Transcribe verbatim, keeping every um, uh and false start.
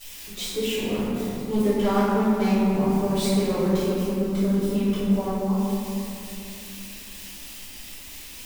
Reach the shore, neither dog nor man nor horse could overtake him until he came to Cornwall.